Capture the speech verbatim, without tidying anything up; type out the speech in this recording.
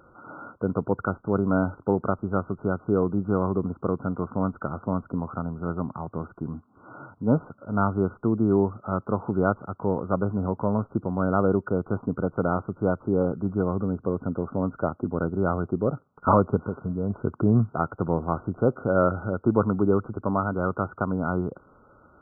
Tento podcast tvoríme v spolupráci s asociáciou dí džejov a hudobných producentov Slovenska a Slovenským ochranným zväzom autorským. Dnes nás je v štúdiu trochu viac ako za bežných okolností. Po mojej ľavej ruke čestný predseda asociácie dí džejov a hudobných producentov Slovenska Tibor Egri. Ahoj Tibor. Ahojte, pekný deň všetkým. Tak, to bol hlasíček. Tibor mi bude určite pomáhať aj otázkami, aj